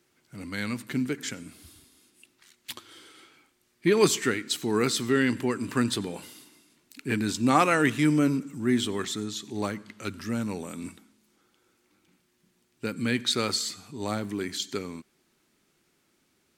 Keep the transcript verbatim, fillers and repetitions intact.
and a man of conviction. He illustrates for us a very important principle. It is not our human resources like adrenaline that makes us lively stones.